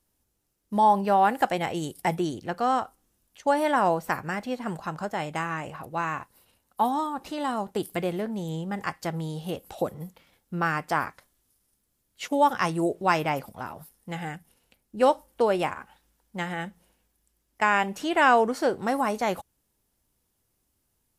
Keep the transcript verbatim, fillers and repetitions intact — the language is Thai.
มองย้อนกลับไปในอดีตแล้วก็ช่วยให้เราสามารถที่จะทำความเข้าใจได้ค่ะว่าอ๋อที่เราติดประเด็นเรื่องนี้มันอาจจะมีเหตุผลมาจากช่วงอายุวัยใดของเรานะคะยกตัวอย่างนะคะการที่เรารู้สึกไม่ไว้ใจ